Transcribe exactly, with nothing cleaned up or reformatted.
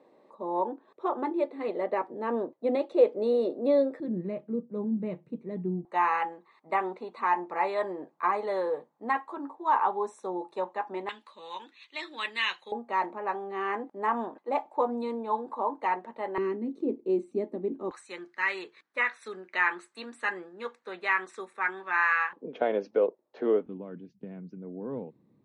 ของเพราะมันเฮ็ดให้ระดับน้ำอยู่ในเขตนี้ยืงขึ้นและลดลงแบบผิดฤดูกาลดังที่ทานไบรอันไอเลอร์นักค้นคว้าอาวุโสเกี่ยวกับแม่น้ำของและหัวหน้าโครงการพลังงานน้ำและความยืนยงของการพัฒนาในเขตเอเชียตะวันออกเฉียงใต้จากศูนย์กลางสติมสันยกตัวอย่างสู่ฟังว่า China's built two of the largest dams in the world